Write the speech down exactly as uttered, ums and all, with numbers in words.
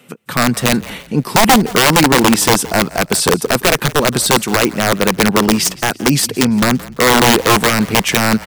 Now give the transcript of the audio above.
content, including early releases of episodes. I've got a couple episodes right now that have been released at least a month early over on Patreon.